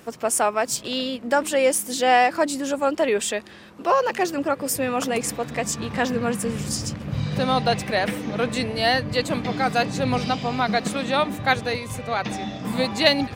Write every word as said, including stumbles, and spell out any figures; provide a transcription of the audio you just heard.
podpasować i dobrze jest, że chodzi dużo wolontariuszy, bo na każdym kroku w sumie można ich spotkać i każdy może coś wrzucić. Chcemy oddać krew rodzinnie, dzieciom pokazać, że można pomagać ludziom w każdej sytuacji. W dzień